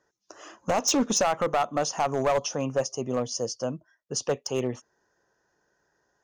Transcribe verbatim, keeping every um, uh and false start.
That circus acrobat must have a well-trained vestibular system, the spectator thinks.